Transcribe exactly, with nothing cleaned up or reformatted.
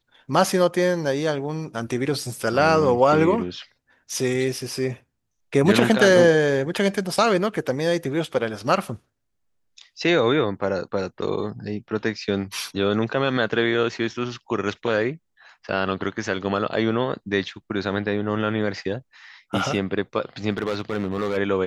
Más si no tienen ahí algún antivirus instalado Algún o algo. antivirus. Sí, sí, sí. Que Yo mucha nunca, no, gente, mucha gente no sabe, ¿no? Que también hay antivirus para el smartphone. sí, obvio, para, para todo, hay protección. Yo nunca me, me he atrevido a decir estos ocurres por ahí. O sea, no creo que sea algo malo. Hay uno, de hecho, curiosamente hay uno en la universidad y Ajá. siempre, pa- siempre paso por el mismo lugar y lo